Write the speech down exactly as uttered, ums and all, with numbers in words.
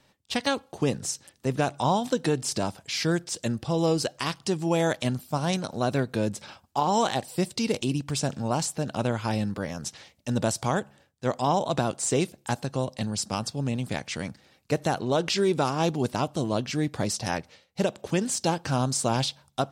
Check out Quince. They've got all the good stuff, shirts and polos, activewear, and fine leather goods, all at fifty to eighty percent less than other high-end brands. And the best part? They're all about safe, ethical, and responsible manufacturing. Get that luxury vibe without the luxury price tag. Hit up quince.com slash